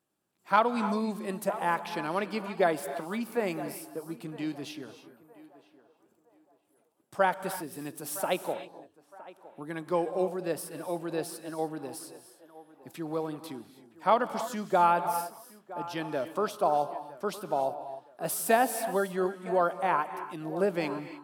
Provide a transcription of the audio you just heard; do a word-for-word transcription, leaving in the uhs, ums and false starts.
How do we move into action? I want to give you guys three things that we can do this year. Practices, and it's a cycle. We're going to go over this and over this and over this, if you're willing to. How to pursue God's agenda. First of all, first of all, assess where you're, you are at in living